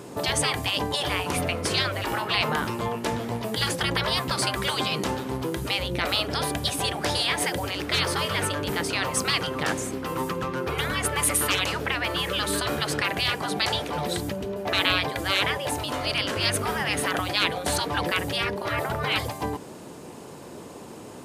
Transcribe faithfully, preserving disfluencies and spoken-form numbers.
subyacente y la extensión del problema. Los tratamientos incluyen medicamentos y cirugía según el caso y las indicaciones médicas. No es necesario prevenir los soplos cardíacos benignos. Para ayudar a disminuir el riesgo de desarrollar un soplo cardíaco anormal,